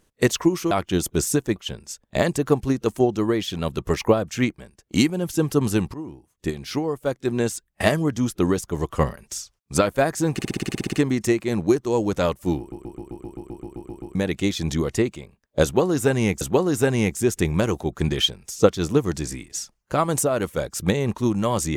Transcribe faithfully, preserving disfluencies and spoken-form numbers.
It's crucial for doctor's specific options and to complete the full duration of the prescribed treatment, even if symptoms improve, to ensure effectiveness and reduce the risk of recurrence. Xifaxan can be taken with or without food, medications you are taking, as well as any as well as any existing medical conditions such as liver disease. Common side effects may include nausea,